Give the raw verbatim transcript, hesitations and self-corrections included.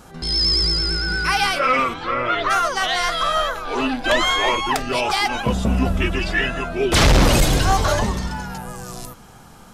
Ay ay. Olamaz. Oyuncaklar dünyasını nasıl yok edeceğimi buldum.